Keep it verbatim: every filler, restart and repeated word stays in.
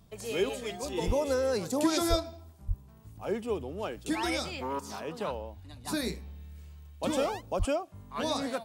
외우고 있지. 이거는 이정훈 김동현 알죠, 너무 알죠. 김동현 알죠. 쓰리 맞춰요? 맞춰요? 아니 그러니까